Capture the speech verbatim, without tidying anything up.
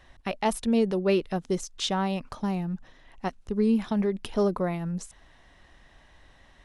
I estimated the weight of this giant clam at three hundred kilograms.